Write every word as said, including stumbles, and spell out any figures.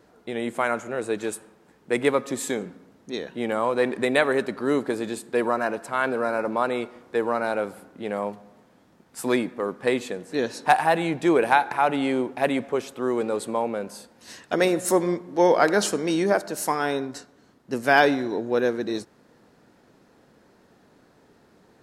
you know, you find entrepreneurs, they just, they give up too soon. Yeah. You know, they they never hit the groove because they just, they run out of time, they run out of money, they run out of, you know, sleep or patience. Yes. How, how do you do it? How, how do you how do you push through in those moments? I mean, from well, I guess for me, you have to find the value of whatever it is.